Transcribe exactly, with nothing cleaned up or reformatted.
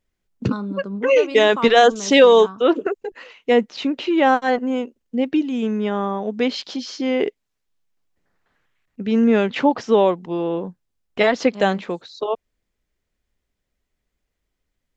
Anladım. Burada beni Yani sarstı biraz şey mesela. oldu. Ya çünkü yani ne bileyim ya o beş kişi bilmiyorum çok zor bu. Gerçekten Evet. çok zor.